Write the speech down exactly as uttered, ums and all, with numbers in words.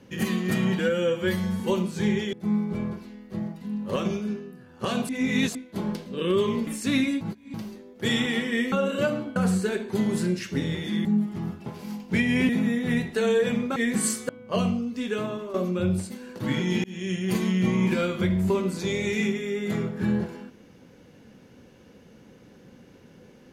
Wieder weg von sie, an, an dies, rum sie, bieren, dass er Kusen spielt. Bitte immer ist an die Damens, wieder weg von sie.